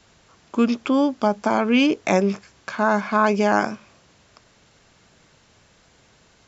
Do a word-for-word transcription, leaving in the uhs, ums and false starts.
Guntur Batari and Cahaya